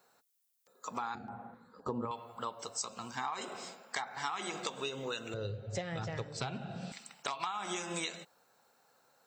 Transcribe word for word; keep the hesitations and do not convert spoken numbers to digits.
các bạn cùng đọc đọc thực sự năng hỏi cặp hỏi dương tục viên nguyện lờ và tục sẵn tỏ máu dương nghĩa